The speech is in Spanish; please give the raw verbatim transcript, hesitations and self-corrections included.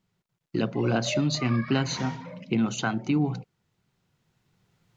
La población se emplaza en los antiguos